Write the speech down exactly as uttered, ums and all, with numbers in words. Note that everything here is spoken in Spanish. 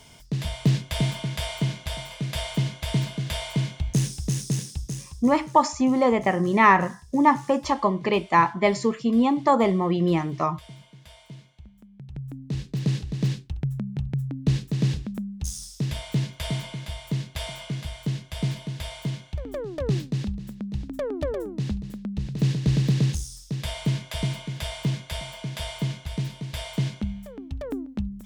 No es posible determinar una fecha concreta del surgimiento del movimiento.